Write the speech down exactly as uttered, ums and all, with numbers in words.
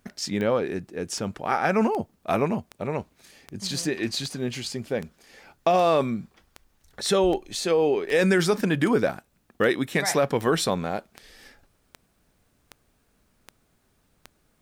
you know, at, at some point. I, I don't know. I don't know. I don't know. It's mm-hmm. just it's just an interesting thing. Um, so so and there's nothing to do with that, right? We can't right. slap a verse on that.